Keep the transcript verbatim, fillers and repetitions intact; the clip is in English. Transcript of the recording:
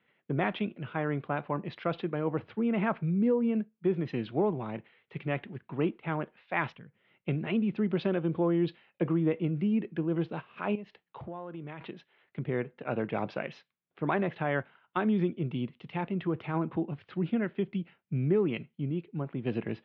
The matching and hiring platform is trusted by over three point five million businesses worldwide to connect with great talent faster. And ninety-three percent of employers agree that Indeed delivers the highest quality matches compared to other job sites. For my next hire, I'm using Indeed to tap into a talent pool of three hundred fifty million unique monthly visitors